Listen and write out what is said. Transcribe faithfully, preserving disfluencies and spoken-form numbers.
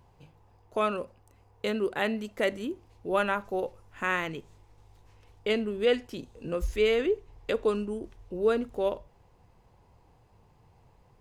kono endu andi kadi wona ko haani endu welti no feewi e ko ndu woni ko